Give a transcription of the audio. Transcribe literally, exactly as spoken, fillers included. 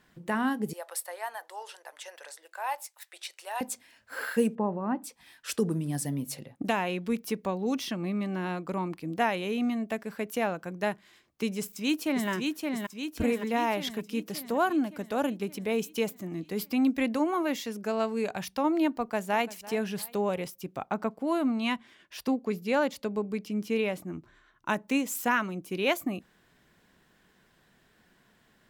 Та, где я постоянно должен там чем-то развлекать, впечатлять, хайповать, чтобы меня заметили. Да, и быть типа лучшим, именно громким. Да, я именно так и хотела, когда ты действительно, действительно, действительно проявляешь действительно, какие-то стороны, которые для тебя естественные. То есть ты не придумываешь из головы, а что мне показать, показать в тех же сторис, типа, а какую мне штуку сделать, чтобы быть интересным. А ты сам интересный.